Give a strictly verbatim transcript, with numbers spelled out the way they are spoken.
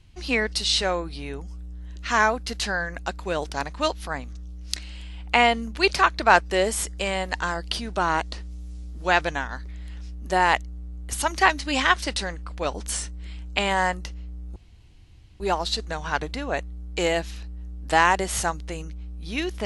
I'm here to show you how to turn a quilt on a quilt frame. And we talked about this in our Cubot webinar, that sometimes we have to turn quilts and we all should know how to do it. If that is something you think